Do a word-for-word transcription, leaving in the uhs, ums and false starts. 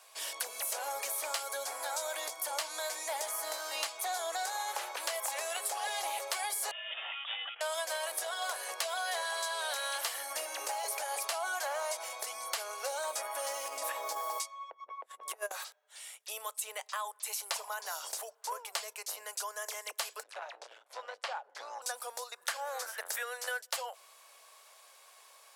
꿈속에서도 너를 더 만날 수 있도록 내 주로 이십 퍼센트 너가 나를 좋아할 거야. 우리 mismatch but I think I love you babe. Yeah. 이모티는 아웃 대신 좀 많아 훅 불게 내게 지는 건 아니야 내 기분 탓 손을 잡고 난 거물립 존 내 feeling 널 좀